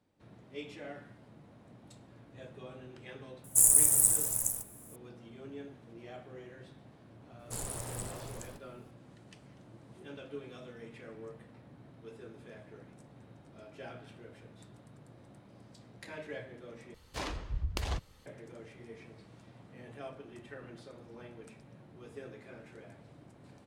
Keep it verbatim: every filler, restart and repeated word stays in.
H R have gone and handled grievances with the union and the operators. Uh, also have done, end up doing other H R work within the factory, uh, job descriptions, contract negotiations, negotiations, and help and determine some of the language within the contract.